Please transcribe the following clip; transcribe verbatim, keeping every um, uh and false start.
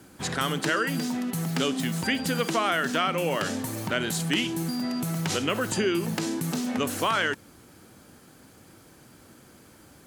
Commentary? Go to feet to the fire dot org. That is feet, the number two, the fire.